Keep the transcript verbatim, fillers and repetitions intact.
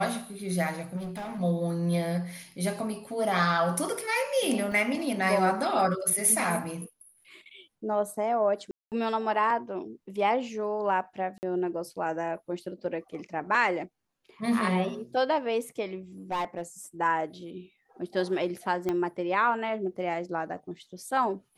Lógico que já, já comi pamonha, já comi curau, tudo que vai milho, né, menina? Eu Bom. adoro, você sabe. Nossa, é ótimo. O meu namorado viajou lá para ver o negócio lá da construtora que ele trabalha. Aí, Uhum. toda vez que ele vai para essa cidade, onde todos eles fazem material, né? Os materiais lá da construção.